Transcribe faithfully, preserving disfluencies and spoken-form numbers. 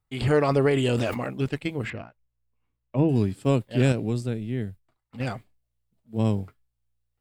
he heard on the radio that Martin Luther King was shot. Holy fuck. Yeah, yeah, it was that year. Yeah. Whoa.